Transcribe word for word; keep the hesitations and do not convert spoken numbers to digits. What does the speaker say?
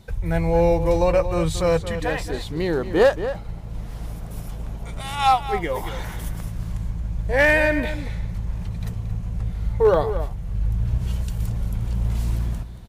And then we'll go load up those uh, two tanks. This mirror a bit. Out we go. And we're off.